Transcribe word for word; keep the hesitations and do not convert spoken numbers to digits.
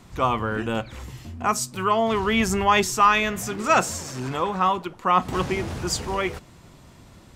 discovered. Uh, that's the only reason why science exists, to know how to properly destroy